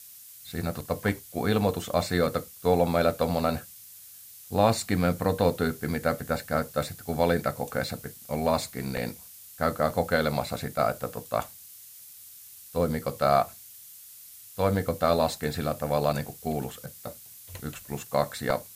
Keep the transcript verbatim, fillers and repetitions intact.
siinä tota pikku ilmoitusasioita. Tuolla on meillä tommonen laskimen prototyyppi, mitä pitäisi käyttää sitten kun valintakokeessa on laskin, niin käykää kokeilemassa sitä, että tota, toimiko tämä toimiko tää laskin sillä tavalla niin kuin kuuluisi, että yksi plus kaksi ja